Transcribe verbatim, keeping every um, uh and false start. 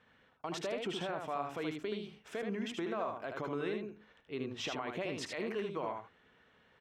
Og en status her fra, fra F B. Fem nye spillere er kommet ind. En jamaikansk angriber,